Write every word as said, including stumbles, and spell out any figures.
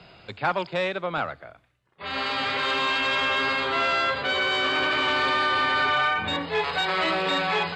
The Cavalcade of America.